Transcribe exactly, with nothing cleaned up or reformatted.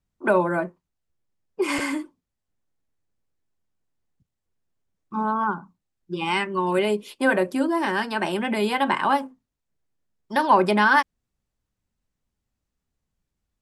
Đồ rồi. Ờ, dạ ngồi đi. Nhưng mà đợt trước á hả, nhỏ bạn em nó đi á, nó bảo á, nó ngồi trên đó